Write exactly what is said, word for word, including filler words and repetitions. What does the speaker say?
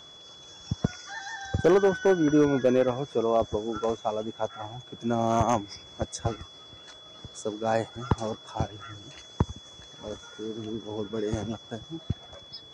चलो दोस्तों वीडियो में बने रहो। चलो आप लोगों को गौशाला दिखाता हूँ, कितना अच्छा सब गाय हैं और खा रही हैं और पेड़ भी बहुत बड़े हैं लगता है।